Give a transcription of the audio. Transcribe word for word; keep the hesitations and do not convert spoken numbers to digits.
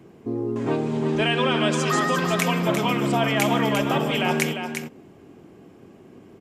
Tere tulemast siis Sportland kolm korda kolm sarja Võrumaa etapile.